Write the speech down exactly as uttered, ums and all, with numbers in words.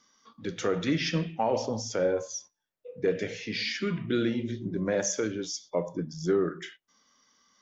The tradition also says that he should believe the messages of the desert.